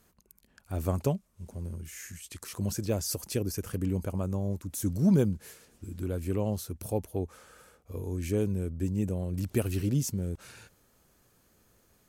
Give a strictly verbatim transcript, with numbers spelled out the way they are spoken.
à vingt ans. Donc on, je, je commençais déjà à sortir de cette rébellion permanente, ou de ce goût même de, de la violence propre aux, aux jeunes baignés dans l'hypervirilisme.